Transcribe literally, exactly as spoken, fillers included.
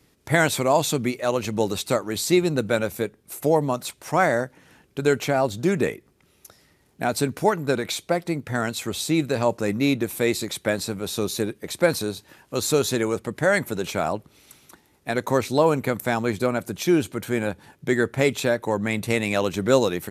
Parents would also be eligible to start receiving the benefit four months prior to their child's due date. Now, it's important that expecting parents receive the help they need to face expensive associated expenses associated with preparing for the child. And of course, low-income families don't have to choose between a bigger paycheck or maintaining eligibility for